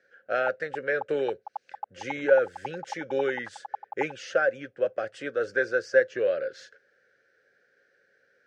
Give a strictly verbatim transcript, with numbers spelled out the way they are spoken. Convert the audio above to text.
Atendimento dia vinte e dois em Charito, a partir das dezessete horas.